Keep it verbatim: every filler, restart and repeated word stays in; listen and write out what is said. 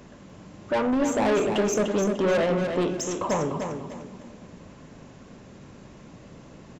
Ramli Said, Josephine Teo and Babes Con.